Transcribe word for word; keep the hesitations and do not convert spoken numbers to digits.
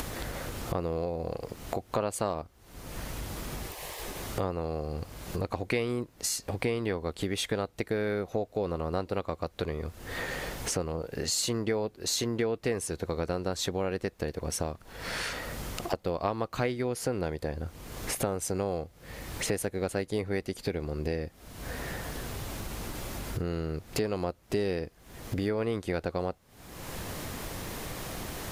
あのー、こっからさ、あのー、なんか保険、保険医療が厳しくなってく方向なのはなんとなく分かっとるんよ。その診療診療点数とかがだんだん絞られてったりとかさ、あとあんま開業すんなみたいなスタンスの政策が最近増えてきとるもんで、うんっていうのもあって美容人気が高まっ